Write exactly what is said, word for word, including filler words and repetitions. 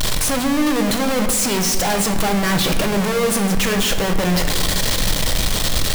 Suddenly the tumult ceased as if by magic, and the doors of the church opened.